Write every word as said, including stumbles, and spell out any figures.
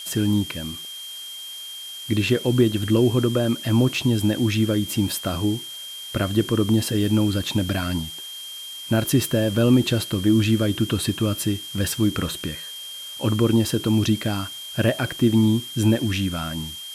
silníkem. Když je oběť v dlouhodobém emočně zneužívajícím vztahu, pravděpodobně se jednou začne bránit. Narcisté velmi často využívají tuto situaci ve svůj prospěch. Odborně se tomu říká reaktivní zneužívání.